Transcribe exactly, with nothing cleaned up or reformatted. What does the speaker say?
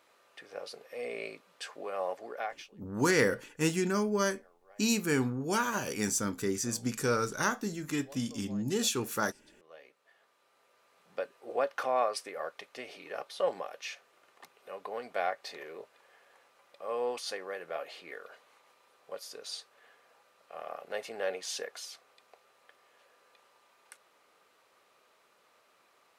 two thousand eight, twelve, we're actually... Where? And you know what? Even why in some cases, because after you get the initial fact... But what caused the Arctic to heat up so much? You know, going back to, oh, say right about here. What's this? Uh, nineteen ninety-six.